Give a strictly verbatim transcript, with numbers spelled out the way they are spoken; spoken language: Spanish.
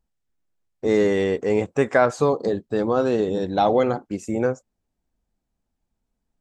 Eh, en este caso, el tema del agua en las piscinas